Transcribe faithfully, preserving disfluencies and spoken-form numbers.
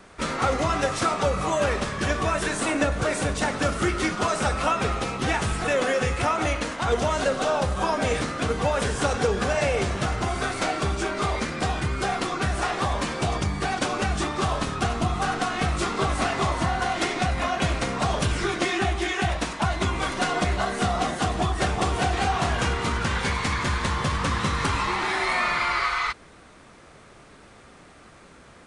I won the trouble for it. The boys is in the place to check. The freaky boys are coming. Yes, they're really coming. I won the ball for me. The boys is on the way.